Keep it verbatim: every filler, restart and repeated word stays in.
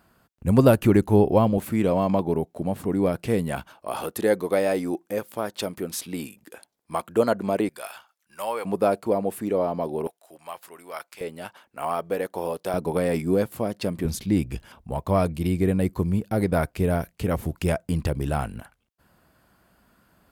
Nĩ mũthaki ũrĩkũ wa mũbira wa magũrũ kuma bũrũri wa Kenya wahotire ngoga ya UEFA Champions League? McDonald Mariga nowe mũthaki wa mũbira wa magũrũ kuma bũrũri wa Kenya na wa mbere kũhota ngoga ya UEFA Champions League mwaka wa ngiri igĩrĩ na ikũmi agĩthakĩra kĩrabu kĩa Inter Milan.